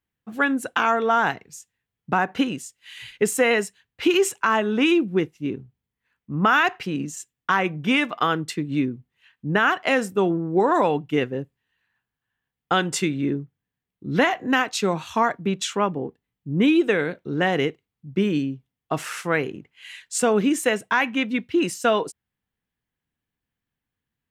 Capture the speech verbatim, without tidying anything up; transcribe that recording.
governs our lives by peace. It says, peace I leave with you. My peace I give unto you, not as the world giveth unto you. Let not your heart be troubled, neither let it be afraid. So he says, I give you peace. So